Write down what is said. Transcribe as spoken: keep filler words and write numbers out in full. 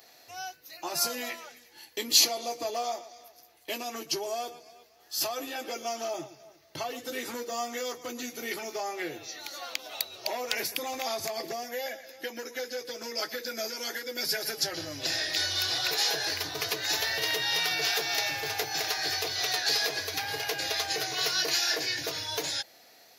ਅਸੀਂ इंशाअल्लाह ताला इन्हों जवाब सारिया गल्लां दा अठाई तरीक नूं दांगे और पंजी तरीक नूं दांगे और इस तरह का हिसाब दांगे कि मुड़ के जो तुहानूं इलाके च नजर आ गए तो मैं सियासत छड्ड दूंगा।